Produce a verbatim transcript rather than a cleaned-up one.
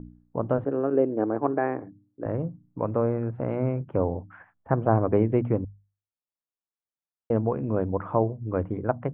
Bọn tôi sẽ lên nhà máy Honda. Đấy, bọn tôi sẽ kiểu tham gia vào cái dây chuyền, mỗi người một khâu, người thì lắp cách